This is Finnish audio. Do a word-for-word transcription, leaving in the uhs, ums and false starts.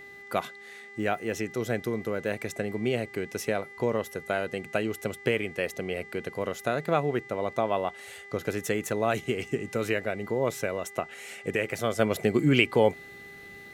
paikka. Ja, ja sitten usein tuntuu, että ehkä sitä niin kuin miehekkyyttä siellä korostetaan jotenkin, tai just semmoista perinteistä miehekkyyttä korostetaan ehkä vähän huvittavalla tavalla, koska sitten se itse laji ei, ei tosiaankaan niin kuin ole sellaista. Että ehkä se on semmoista niin kuin ylikom